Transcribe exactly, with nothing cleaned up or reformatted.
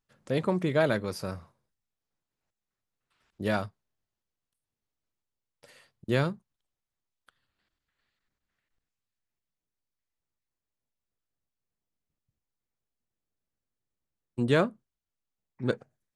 Está bien complicada la cosa. Ya, ya. ¿Ya?